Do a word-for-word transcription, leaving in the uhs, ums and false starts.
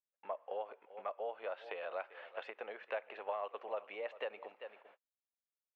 mä, oh, mä ohjaa siellä. Ja sitten yhtäkkiä se vaan alkoi tulla viestejä niin kuin